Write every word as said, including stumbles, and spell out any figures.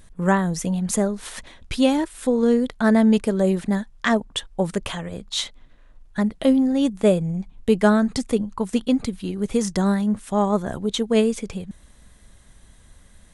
Rousing himself, Pierre followed Anna Mikhaïlovna out of the carriage, and only then began to think of the interview with his dying father which awaited him.